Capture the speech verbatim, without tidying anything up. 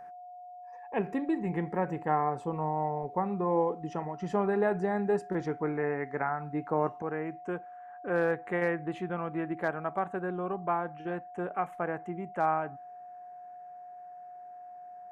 Eh, il team building in pratica sono quando, diciamo, ci sono delle aziende, specie quelle grandi, corporate, eh, che decidono di dedicare una parte del loro budget a fare attività